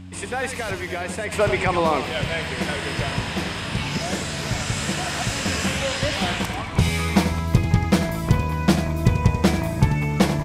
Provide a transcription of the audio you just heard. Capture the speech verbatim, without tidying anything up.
It's nice kind of you guys. Thanks for letting me come along. Yeah, thank you. Have a good time.